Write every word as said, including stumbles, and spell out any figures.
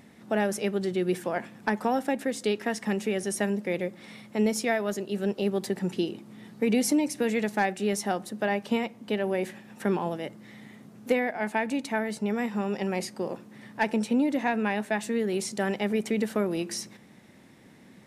what I was able to do before. I qualified for state cross country as a seventh grader, and this year I wasn't even able to compete. Reducing exposure to five G has helped, but I can't get away from all of it. There are five G towers near my home and my school. I continue to have myofascial release done every three to four weeks.